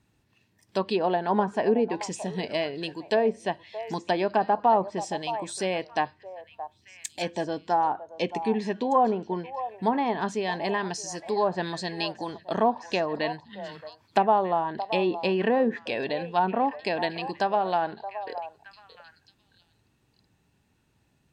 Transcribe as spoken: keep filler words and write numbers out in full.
Toki olen omassa yrityksessä niin kuin töissä, mutta joka tapauksessa niin kuin se, että, että, tota, että kyllä se tuo niin kuin moneen asiaan elämässä, se tuo semmoisen niin kuin rohkeuden, tavallaan ei, ei röyhkeyden, vaan rohkeuden niin kuin tavallaan